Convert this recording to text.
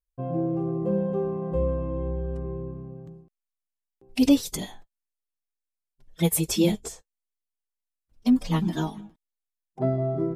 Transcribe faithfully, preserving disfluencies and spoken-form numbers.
Gedichte rezitiert im Klangraum.